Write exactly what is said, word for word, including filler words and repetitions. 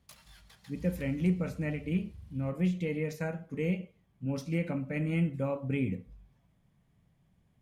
With a friendly personality, Norwich Terriers are today mostly a companion dog breed.